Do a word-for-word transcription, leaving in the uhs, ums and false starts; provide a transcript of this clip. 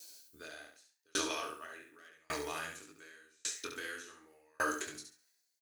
that there's a lot of writing, writing online for the Bears. The Bears are more, cons-